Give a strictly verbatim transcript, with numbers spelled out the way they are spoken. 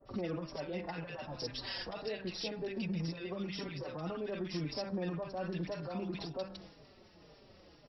მენობას საკენ კანკეტა ფასებს პატრიარქის შემდეგი ბიძინება მიშველი და ბანომირების საქმიანობას ადებითად გამოგიწყდა